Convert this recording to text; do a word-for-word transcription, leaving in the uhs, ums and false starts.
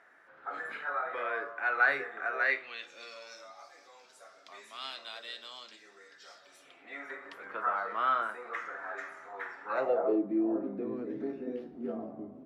But I like I like when uh, Armand not in on it. Because Armand, I love baby, what we doing.